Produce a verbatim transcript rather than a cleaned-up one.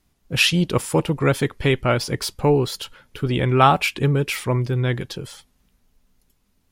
A sheet of photographic paper is exposed to the enlarged image from the negative.